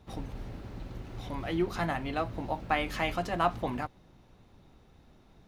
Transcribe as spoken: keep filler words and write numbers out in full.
ผมผมอายุขนาดนี้แล้วผมออกไปใครเขาจะรับผมทำ